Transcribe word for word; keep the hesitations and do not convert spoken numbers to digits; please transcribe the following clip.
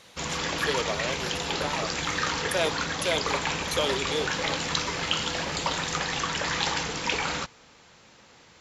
这个把它给涂大了，再再不交流就没有用。